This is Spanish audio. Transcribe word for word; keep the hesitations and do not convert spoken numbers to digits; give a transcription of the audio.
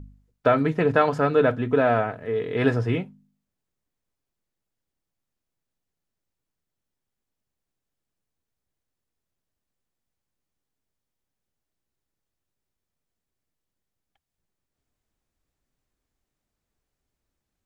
También viste que estábamos hablando de la película eh, Él es así.